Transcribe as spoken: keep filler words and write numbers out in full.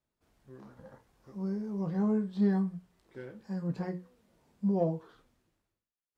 We, we'll go to the gym. Good. And we take walks.